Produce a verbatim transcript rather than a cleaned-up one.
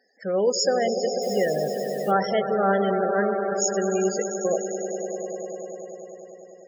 who also entered the year by headline in the Lancaster Music Book.